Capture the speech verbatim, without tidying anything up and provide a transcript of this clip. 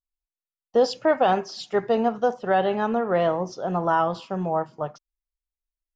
This prevents stripping of the threading on the rails and allows for more flexibility.